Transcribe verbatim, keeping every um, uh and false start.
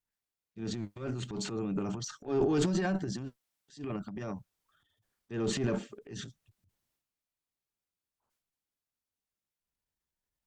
Y los infiernos pods aumenta la fuerza. O, o eso hacía antes, yo no sé si lo han cambiado. Pero sí, la, eso,